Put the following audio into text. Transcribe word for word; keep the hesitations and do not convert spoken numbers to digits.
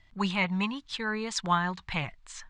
We had many curious wild pets.